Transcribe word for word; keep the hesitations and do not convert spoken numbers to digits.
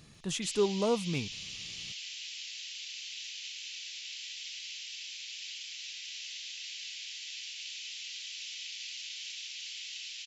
Does she still love me?